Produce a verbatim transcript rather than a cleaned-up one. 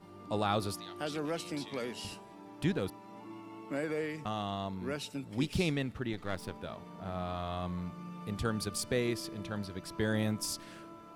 allows us the opportunity as a resting place. Do those. May they um, rest in peace. We came in pretty aggressive, though, um, in terms of space, in terms of experience.